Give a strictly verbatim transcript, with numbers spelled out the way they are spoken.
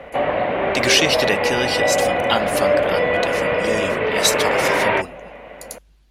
Die Geschichte der Kirche ist von Anfang an mit der Familie von Estorff verbunden.